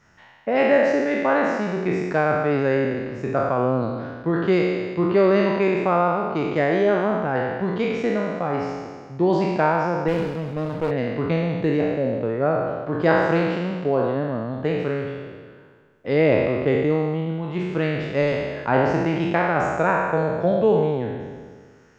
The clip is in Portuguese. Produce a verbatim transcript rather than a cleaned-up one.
É, deve ser meio parecido que esse cara fez aí, que você tá falando. Porque, porque eu lembro que ele falava o quê? Que aí é a vantagem. Por que, que você não faz doze casas dentro de um plano perene? Porque não teria como, tá ligado? Porque a frente não pode, né, mano? Não tem frente. É, porque aí tem um mínimo de frente. É, aí você tem que cadastrar como condomínio.